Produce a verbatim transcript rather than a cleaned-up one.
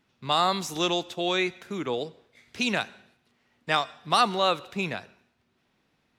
Mom's little toy poodle, Peanut. Now, Mom loved Peanut.